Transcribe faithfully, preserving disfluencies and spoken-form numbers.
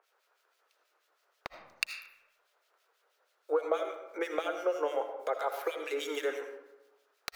Wemam memang nono paka flam lein nyiran.